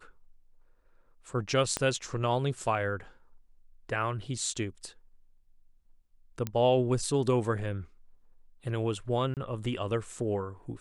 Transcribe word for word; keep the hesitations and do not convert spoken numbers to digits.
For just as Trelawney fired, down he stooped. The ball whistled over him, and it was one of the other four who